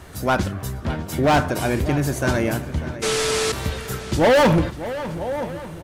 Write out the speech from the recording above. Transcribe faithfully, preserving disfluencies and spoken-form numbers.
Cuatro. Cuatro. A ver quiénes están allá. ¡Oh!